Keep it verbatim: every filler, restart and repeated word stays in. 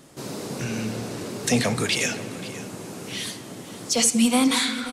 Mm, think I'm good here. Just me then?